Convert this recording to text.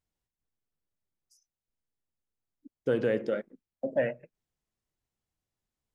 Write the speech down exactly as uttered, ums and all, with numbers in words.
对对对，OK。